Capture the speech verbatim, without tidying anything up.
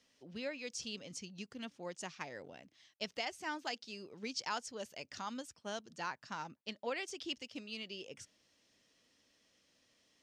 We're your team until you can afford to hire one. If that sounds like you, reach out to us at commas club dot com in order to keep the community exclusive.